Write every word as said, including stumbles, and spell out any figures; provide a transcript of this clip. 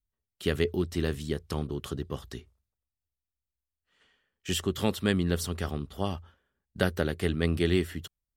qui avait ôté la vie à tant d'autres déportés. Jusqu'au trente mai mille neuf cent quarante-trois, date à laquelle Mengele fut